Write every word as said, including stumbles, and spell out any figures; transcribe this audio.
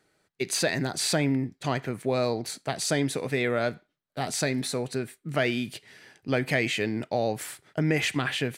it's set in that same type of world, that same sort of era, that same sort of vague location of a mishmash of